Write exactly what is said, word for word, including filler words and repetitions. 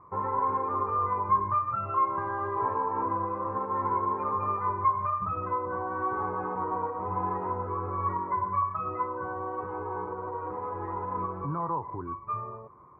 Norocul.